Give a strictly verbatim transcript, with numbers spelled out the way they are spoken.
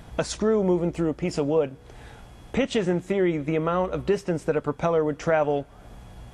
a screw moving through a piece of wood. Pitch is, in theory, the amount of distance that a propeller would travel